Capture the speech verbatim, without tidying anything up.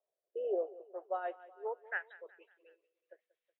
deal to provide road transport between the